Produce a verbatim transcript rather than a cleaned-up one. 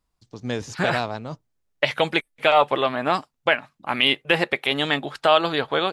pues me desesperaba, ¿no? Es complicado por lo menos. Bueno, a mí desde pequeño me han gustado los videojuegos